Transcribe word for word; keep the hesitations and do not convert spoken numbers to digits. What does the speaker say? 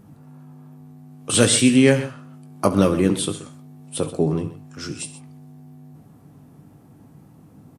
Засилье обновленцев церковной жизни.